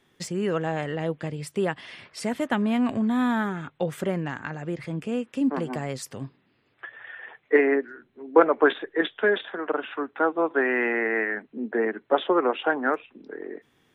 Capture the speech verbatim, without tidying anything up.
presidido la, la Eucaristía, se hace también una ofrenda a la Virgen. ¿Qué, qué implica uh-huh. esto? Eh, bueno, pues esto es el resultado de del paso de los años, de,